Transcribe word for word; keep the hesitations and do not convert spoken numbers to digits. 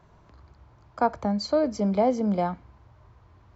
как танцует земля земля